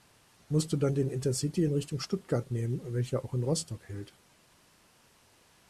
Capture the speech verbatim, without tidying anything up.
Musst du dann den Intercity in Richtung Stuttgart nehmen, welcher auch in Rostock hält?